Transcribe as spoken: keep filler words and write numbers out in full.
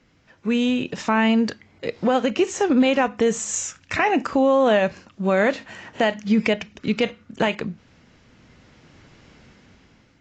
we find, well, the Gitsa made up this kind of cool uh, word that you get, you get like